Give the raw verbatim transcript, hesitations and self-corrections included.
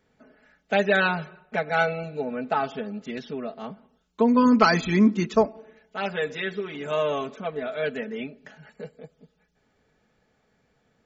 大家刚刚我们大選結束了啊！剛剛大選結束，大選結束以後，創苗二點零。